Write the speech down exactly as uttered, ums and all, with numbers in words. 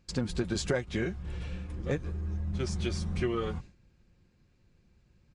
systems to distract you. It, just, just pure